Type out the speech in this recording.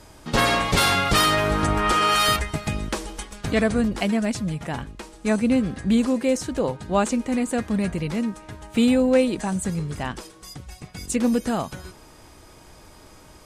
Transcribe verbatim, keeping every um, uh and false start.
여러분 안녕하십니까? 여기는 미국의 수도 워싱턴에서 보내드리는 브이오에이 방송입니다. 지금부터